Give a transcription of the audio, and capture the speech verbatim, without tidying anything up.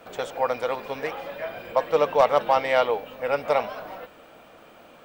చేసుకోవడం జరుగుతుంది. భక్తులకు అన్నపానీయాలు నిరంతరం